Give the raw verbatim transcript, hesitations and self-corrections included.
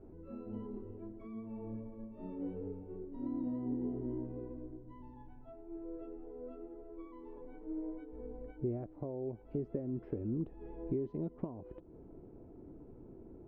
The F-hole is then trimmed using a craft.